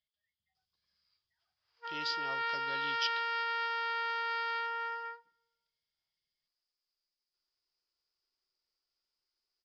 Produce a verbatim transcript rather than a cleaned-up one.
песня алкоголичка.